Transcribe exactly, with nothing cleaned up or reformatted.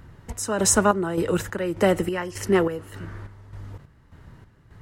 Eto ar y safonnau wrth greu deddf iaith newydd.